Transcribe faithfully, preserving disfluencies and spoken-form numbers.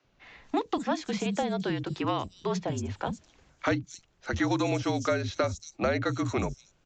もっと詳しく知りたいなというときはどうしたらいいですか？はい、先ほども紹介した内閣府の